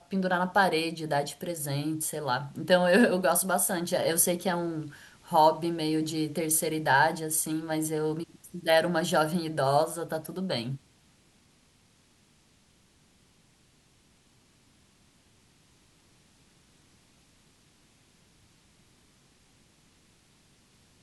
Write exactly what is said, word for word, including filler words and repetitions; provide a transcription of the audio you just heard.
pendurar na parede, dar de presente, sei lá. Então eu, eu gosto bastante. Eu sei que é um hobby meio de terceira idade, assim, mas eu me considero uma jovem idosa, tá tudo bem.